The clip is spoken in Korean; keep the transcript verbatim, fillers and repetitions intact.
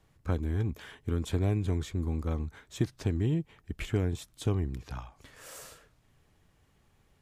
하는 이런 재난정신건강 시스템이 필요한 시점입니다.